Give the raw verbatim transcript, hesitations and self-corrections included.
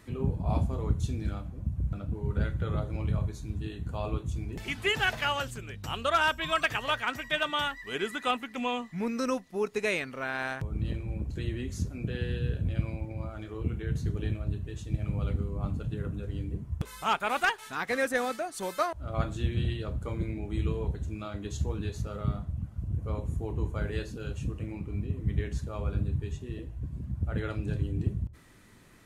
లో ఆఫర్ వచ్చింది నాకు నాకు డైరెక్టర్ రాజమౌళి ఆఫీస్ నుంచి కాల్ వచ్చింది. ఇది నాకు కావాల్సింది. అందరూ హ్యాపీగా ఉంటే కథలో కాన్ఫ్లిక్ట్ ఏదమ్మా? వేర్ ఇస్ ది కాన్ఫ్లిక్ట్ అమ్మా? ముందు నువ్వు పూర్తిగా ఏంట్రా? నేను త్రీ వీక్స్ అంటే నేను అన్ని రోజులు డేట్స్ ఇవ్వలేను అని చెప్పేసి నేను వాళ్ళకు ఆన్సర్ చేయడం జరిగింది. తర్వాత నాకేం తెలుసు ఏమవుతా చూద్దాం. ఆర్జీవి అప్కమింగ్ మూవీలో ఒక చిన్న గెస్ట్ రోల్ చేస్తారా, ఒక four to five days shooting ఉంటుంది, మీ డేట్స్ కావాలని చెప్పేసి అడగడం జరిగింది.